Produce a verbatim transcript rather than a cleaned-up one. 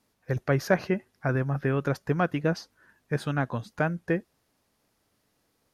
El paisaje, además de otras temáticas, es una constante.